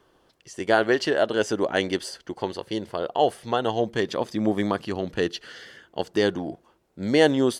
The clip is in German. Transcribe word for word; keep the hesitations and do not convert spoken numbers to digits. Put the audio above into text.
Ist egal, welche Adresse du eingibst, du kommst auf jeden Fall auf meine Homepage, auf die Moving Monkey Homepage, auf der du mehr News